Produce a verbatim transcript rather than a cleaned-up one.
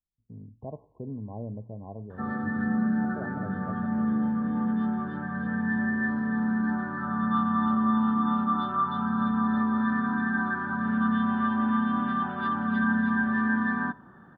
مم. تعرف فيلم معين مثلا عربي او انجليزي، حتى يا عم لو مش عارف.